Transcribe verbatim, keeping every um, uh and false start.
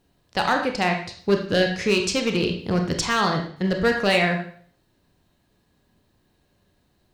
The architect with the creativity and with the talent, and the bricklayer